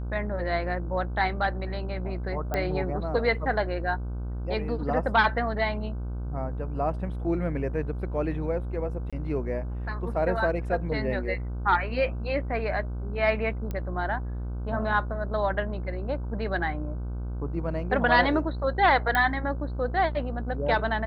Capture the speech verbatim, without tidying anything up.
Spend हो जाएगा, बहुत टाइम बाद मिलेंगे भी तो बहुत इससे टाइम हो ये गया ना उसको भी अच्छा अब। लगेगा, यार एक दूसरे से लास्ट बातें हो जाएंगी। हाँ, जब लास्ट टाइम स्कूल में मिले थे, जब से कॉलेज हुआ है उसके बाद सब चेंज ही हो गया है, सब तो उसके सारे बाद सारे एक साथ सब मिल चेंज हो जाएंगे। गए। हाँ, ये हाँ ये सही है, अच्छ- ये आइडिया ठीक है तुम्हारा कि हम हाँ, यहाँ पे मतलब ऑर्डर नहीं करेंगे, खुद ही बनाएंगे। खुद ही बनाएंगे पर हमारा बनाने में कुछ सोचा है, बनाने में कुछ सोचा है कि मतलब क्या यार बनाना